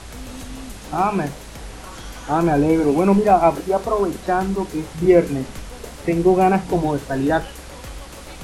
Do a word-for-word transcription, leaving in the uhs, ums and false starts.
Ah, me, ah, me alegro. Bueno, mira, aquí aprovechando que es viernes, tengo ganas como de salir a